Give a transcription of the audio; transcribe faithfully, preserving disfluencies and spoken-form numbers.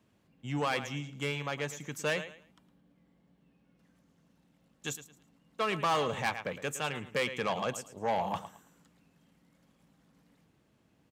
U I G game, I guess you could say. Just don't even bother with half-baked. That's not even baked at all. It's raw.